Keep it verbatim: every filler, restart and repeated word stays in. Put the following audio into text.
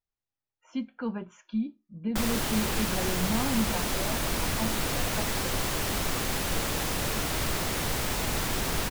Sitkovetsky développait également une carrière en tant que spectateur.